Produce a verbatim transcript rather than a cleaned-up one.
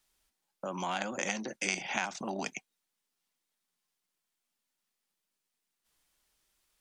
a mile and a half away.